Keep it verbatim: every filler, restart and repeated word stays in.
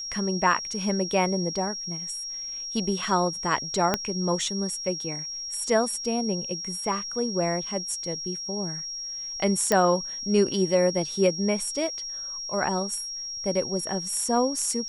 coming back to him again in the darkness. He beheld that dark and motionless figure, still standing exactly where it had stood before, and so knew either that he had missed it, or else that it was of so super